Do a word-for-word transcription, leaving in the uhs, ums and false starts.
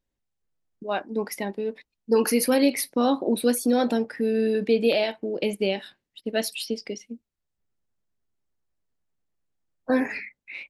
Ouais, donc c'est un peu... Donc c'est soit l'export ou soit sinon en tant que B D R ou S D R. Je sais pas si tu sais ce que c'est. Ouais.